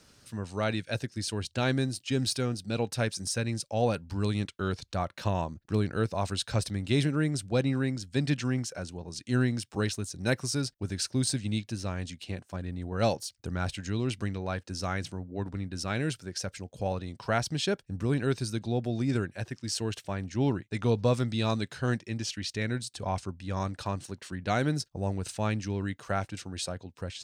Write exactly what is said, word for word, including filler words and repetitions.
from a variety of ethically sourced diamonds, gemstones, metal types, and settings, all at brilliant earth dot com. Brilliant Earth offers custom engagement rings, wedding rings, vintage rings, as well as earrings, bracelets, and necklaces with exclusive, unique designs you can't find anywhere else. Their master jewelers bring to life designs from award-winning designers with exceptional quality and craftsmanship, and Brilliant Earth is the global leader in ethically sourced fine jewelry. They go above and beyond the current industry standards to offer beyond conflict-free diamonds, along with fine jewelry crafted from recycled precious